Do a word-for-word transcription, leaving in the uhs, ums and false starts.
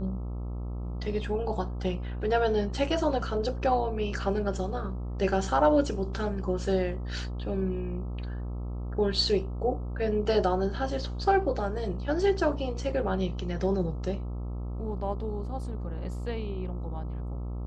되게 좋은 것 같아. 왜냐면은 책에서는 간접 경험이 가능하잖아. 내가 살아보지 못한 것을 좀 볼 수 있고. 근데 나는 사실 소설보다는 현실적인 책을 많이 읽긴 해. 너는 어때? 어, 나도 사실 그래. 에세이 이런 거 많이 읽어.